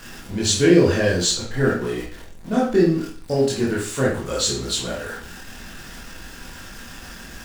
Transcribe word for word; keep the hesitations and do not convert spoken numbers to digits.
Miss Vale has, apparently, not been altogether frank with us in this matter.